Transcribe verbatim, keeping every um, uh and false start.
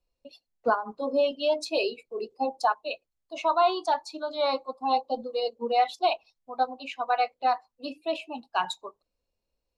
ক্লান্ত হয়ে গিয়েছে এই পরীক্ষার চাপে। তো সবাই চাচ্ছিল যে কোথাও একটা দূরে ঘুরে আসলে মোটামুটি সবার একটা রিফ্রেশমেন্ট কাজ করতো।